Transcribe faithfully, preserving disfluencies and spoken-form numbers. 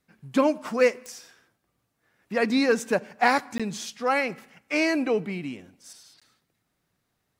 Don't quit. The idea is to act in strength and obedience.